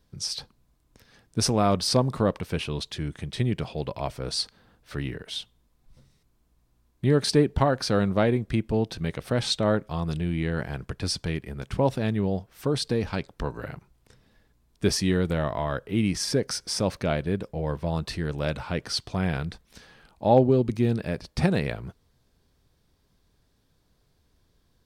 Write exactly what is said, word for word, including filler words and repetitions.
This allowed some corrupt officials to continue to hold office for years. New York State parks are inviting people to make a fresh start on the new year and participate in the twelfth annual First Day Hike program. This year, there are eighty-six self-guided or volunteer-led hikes planned. All will begin at ten a.m.